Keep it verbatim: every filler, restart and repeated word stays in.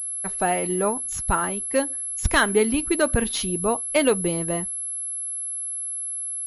Raffaello, Spike, scambia il liquido per cibo e lo beve.